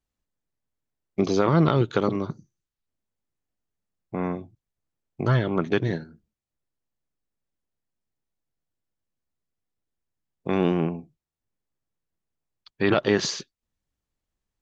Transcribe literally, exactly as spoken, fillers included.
ده زمان قوي الكلام ده. مم. لا يا عم الدنيا. مم. هي لا يس.